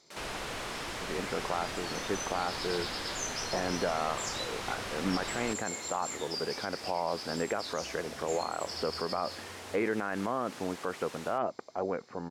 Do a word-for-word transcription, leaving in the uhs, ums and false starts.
the intro classes and the kids classes, and uh, my training kind of stopped a little bit. It kind of paused, and it got frustrating for a while. So for about eight or nine months when we first opened up, I went from